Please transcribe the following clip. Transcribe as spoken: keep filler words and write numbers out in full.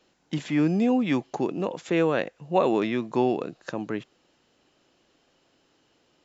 if you knew you could not fail right what would you go accomplish